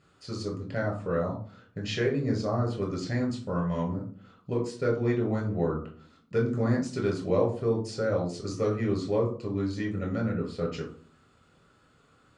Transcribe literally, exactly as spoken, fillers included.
of the taffrail, and shading his eyes with his hands for a moment, looked steadily to windward, then glanced at his well-filled sails as though he was loath to lose even a minute of such a